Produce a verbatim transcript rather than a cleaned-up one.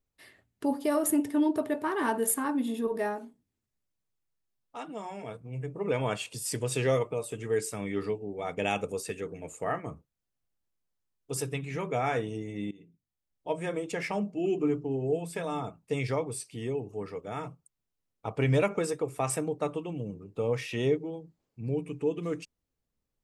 Porque eu sinto que eu não tô preparada, sabe, de jogar. Ah, não, é, não tem problema. Eu acho que se você joga pela sua diversão e o jogo agrada você de alguma forma, você tem que jogar e, obviamente, achar um público, ou sei lá, tem jogos que eu vou jogar, a primeira coisa que eu faço é multar todo mundo. Então eu chego, multo todo o meu time